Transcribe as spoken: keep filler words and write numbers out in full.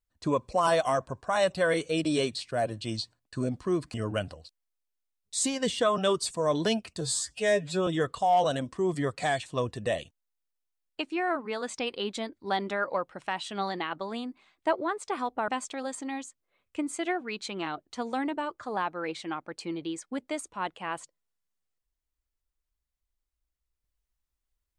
to apply our proprietary eighty-eight strategies to improve your rentals. See the show notes for a link to schedule your call and improve your cash flow today. If you're a real estate agent, lender, or professional in Abilene that wants to help our investor listeners, consider reaching out to learn about collaboration opportunities with this podcast